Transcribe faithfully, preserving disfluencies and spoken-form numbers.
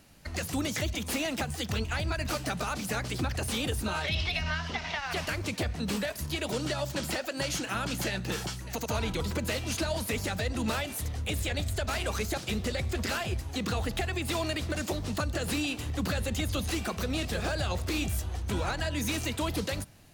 Dass du nicht richtig zählen kannst, ich bring einmal den Konter. Barbie sagt, ich mach das jedes Mal. Richtiger Masterplan. Ja danke Captain, du rappst jede Runde auf nem Seven Nation Army Sample. Vollidiot, ich bin selten schlau, sicher wenn du meinst. Ist ja nichts dabei, doch ich hab Intellekt für drei. Hier brauch ich keine Visionen, nicht mehr den Funken Fantasie. Du präsentierst uns die komprimierte Hölle auf Beats. Du analysierst dich durch und denkst